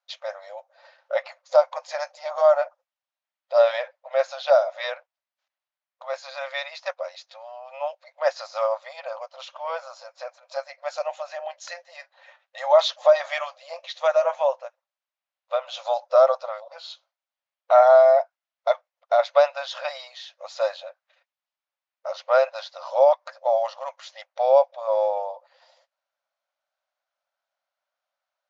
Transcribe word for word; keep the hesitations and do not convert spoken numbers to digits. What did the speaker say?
espero eu, aquilo que está a acontecer a ti agora. Estás a ver? Começas já a ver, começas a ver isto, epá, isto não, começas a ouvir outras coisas, etc, etcétera, e começa a não fazer muito sentido. Eu acho que vai haver um dia em que isto vai dar a volta. Vamos voltar outra vez à, à, às bandas raiz, ou seja, às bandas de rock, ou aos grupos de hip-hop, ou...